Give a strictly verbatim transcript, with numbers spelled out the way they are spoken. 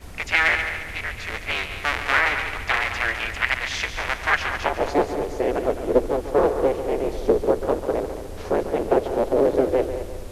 Super confident, fruit and vegetable oils of it.